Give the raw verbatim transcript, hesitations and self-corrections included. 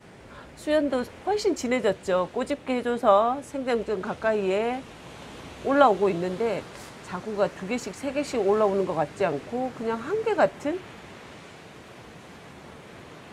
수연도 훨씬 진해졌죠. 꼬집게 해줘서 생장점 가까이에 올라오고 있는데 자구가 두 개씩 세 개씩 올라오는 것 같지 않고 그냥 한 개 같은